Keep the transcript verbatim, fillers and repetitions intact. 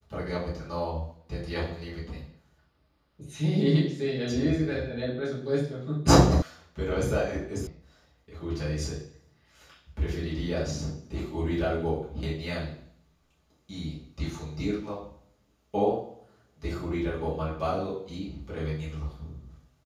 prácticamente no tendrías un límite. Sí, sí, el límite sería el presupuesto. Pero esta, esta, escucha, dice, ¿preferirías descubrir algo genial y difundirlo o descubrir algo malvado y prevenirlo?